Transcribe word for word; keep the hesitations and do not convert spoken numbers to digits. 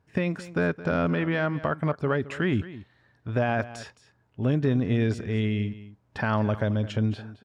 thinks that uh, maybe I'm barking up the right tree, that Linden is a town, like I mentioned,